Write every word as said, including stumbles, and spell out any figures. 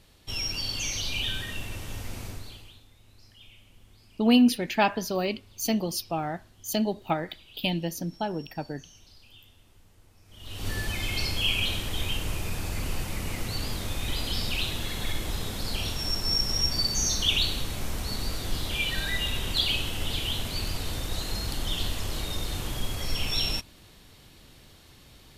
The wings were trapezoid, single-spar, single-part, canvas and plywood covered.